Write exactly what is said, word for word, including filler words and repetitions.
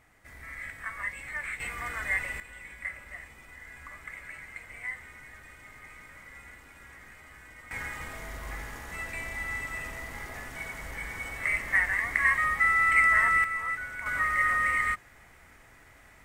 Amarillo, símbolo de alegría y vitalidad. Complemento ideal. El naranja, que da vigor por donde lo veas.